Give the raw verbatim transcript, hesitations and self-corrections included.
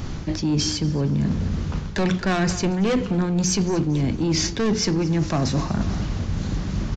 есть сегодня. Только семь лет, но не сегодня. И стоит сегодня пазуха.